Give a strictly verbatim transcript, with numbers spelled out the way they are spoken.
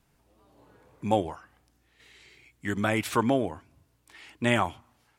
More. You're made for more. Now,